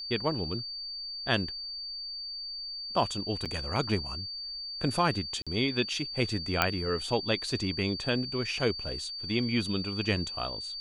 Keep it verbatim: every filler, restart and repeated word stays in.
He had one woman, and not an altogether ugly one, confided to me that she hated the idea of Salt Lake City being turned into a show place for the amusement of the Gentiles.